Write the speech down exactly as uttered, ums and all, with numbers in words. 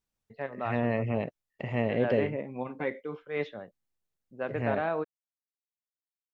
এটাই হলো আসল হ্যাঁ, কথা। হ্যাঁ, হ্যাঁ, যাতে এটাই। মনটা একটু ফ্রেশ হয়, যাতে হ্যাঁ, তারা